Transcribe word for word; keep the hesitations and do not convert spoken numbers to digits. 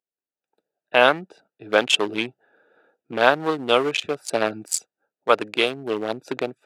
And, eventually, man will nourish your sands, where the game will once again